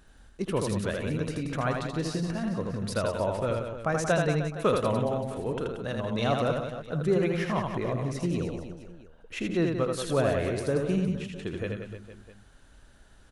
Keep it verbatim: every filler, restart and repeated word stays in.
It was in vain that he tried to disentangle himself of her by standing first on one foot, then on the other, and veering sharply on his heel. She did but sway as though hinged to him.